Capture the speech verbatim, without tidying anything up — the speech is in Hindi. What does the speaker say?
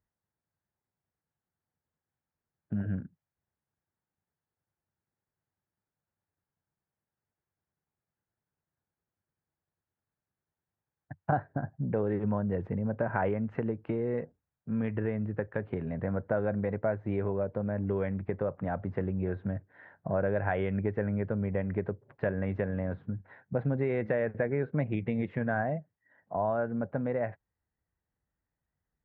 हुँ, हुँ। डोरेमोन जैसे नहीं, मतलब हाई एंड से लेके मिड रेंज तक का खेलने थे। मतलब अगर मेरे पास ये होगा तो मैं लो एंड के तो अपने आप ही चलेंगे उसमें, और अगर हाई एंड के चलेंगे तो मिड एंड के तो चलने ही चलने हैं उसमें। बस मुझे ये चाहिए था कि उसमें हीटिंग इश्यू ना आए, और मतलब मेरे